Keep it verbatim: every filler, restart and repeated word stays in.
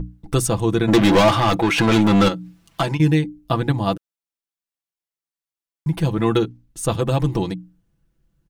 മൂത്ത സഹോദരന്റെ വിവാഹ ആഘോഷങ്ങളിൽ നിന്ന് അനിയനെ അവന്റെ മാതാ എനിക്ക് അവനോട് സഹതാപം തോന്നി.